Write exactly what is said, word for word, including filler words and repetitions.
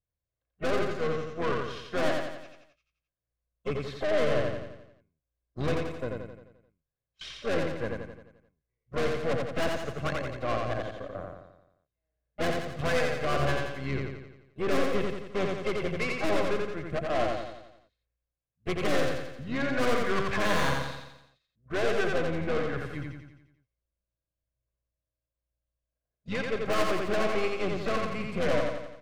Notice those words: stretch, expand, lengthen, strengthen, bring forth. That's the plan God has for us. That's the plan God has for you. You know, it, it, it can be elementary to us because you know your past better than you know your future. You can probably tell me in some detail